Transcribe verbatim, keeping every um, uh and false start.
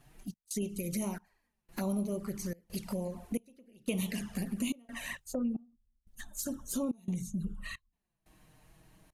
について、じゃあ青の洞窟行こうで結局行けなかったみたいな、そんな そ, そうなんですよ。